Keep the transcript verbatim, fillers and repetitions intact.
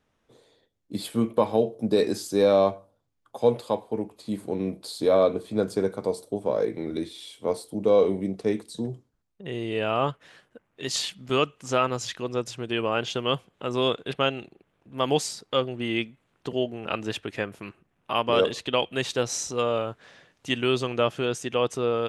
Ich würde behaupten, der ist sehr kontraproduktiv und ja, eine finanzielle Katastrophe eigentlich. Hast du da irgendwie einen Take zu? Ja, ich würde sagen, dass ich grundsätzlich mit dir übereinstimme. Also, ich meine, man muss irgendwie Drogen an sich bekämpfen. Aber Ja, ich glaube nicht, dass äh, die Lösung dafür ist, die Leute